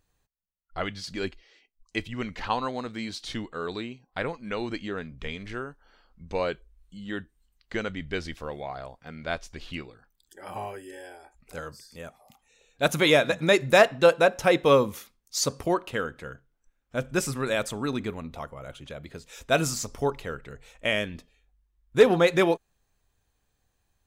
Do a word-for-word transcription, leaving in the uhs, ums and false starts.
I would just, like, if you encounter one of these too early, I don't know that you're in danger, but you're going to be busy for a while, and that's the healer. Oh, yeah. They're, yeah. That's a bit, yeah, that, that, that type of support character, that, this is really, that's a really good one to talk about, actually, Chad, because that is a support character, and they will make, they will,